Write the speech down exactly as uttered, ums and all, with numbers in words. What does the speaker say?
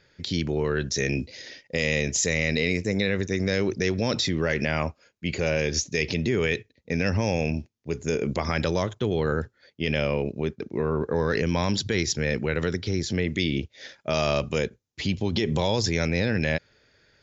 keyboards and and saying anything and everything they they want to right now because they can do it in their home with the behind a locked door, you know, with or or in mom's basement, whatever the case may be. Uh, but people get ballsy on the internet